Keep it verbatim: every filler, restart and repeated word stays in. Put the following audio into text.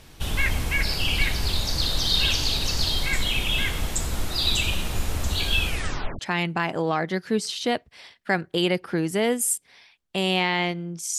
Try and buy a larger cruise ship from Ada Cruises. And